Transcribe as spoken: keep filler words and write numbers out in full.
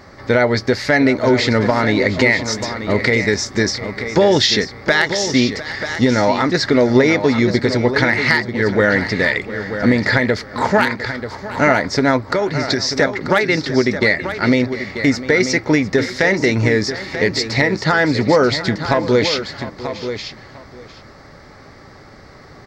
that I was defending Ocean Avani against, okay, this this bullshit backseat, you know, I'm just gonna label you because of what kind of hat you're wearing today. I mean, kind of crap. Alright, so now Goat has just stepped right into it again. I mean, he's basically defending his, it's ten times worse to publish